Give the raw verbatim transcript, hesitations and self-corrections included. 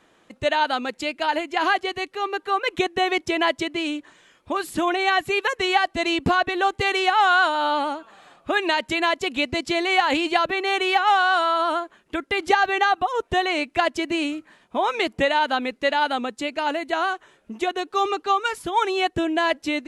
तेरा दा मच्चे काले जहाज दे कुम कुम गिद्धे विच नचदी हो सुनिया सी वधिया तरीफा बिलो तेरिया हो नच नच गिद्ध चले आई जावे नेरिया टुट जावे ना बोतले कच दी हो मित्रा दा मित्रा दा मच्चे काले जा जद कुम कुम सोनिए तू नचदी।